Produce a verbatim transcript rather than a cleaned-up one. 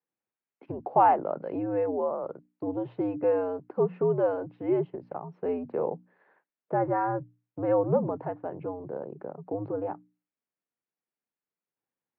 挺快乐的，因为我读的是一个特殊的职业学校，所以就大家没有那么太繁重的一个工作量。